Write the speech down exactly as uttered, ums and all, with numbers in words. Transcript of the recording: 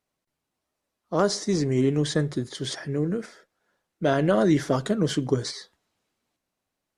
Ɣas tizmilin usant-d s useḥnunef, meɛna ad yeffeɣ kan useggas.